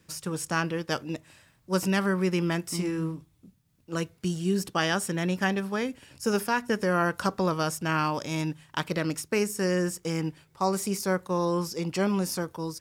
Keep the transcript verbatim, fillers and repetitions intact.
to a standard that n- was never really meant to mm-hmm. like be used by us in any kind of way. So the fact that there are a couple of us now in academic spaces, in policy circles, in journalist circles,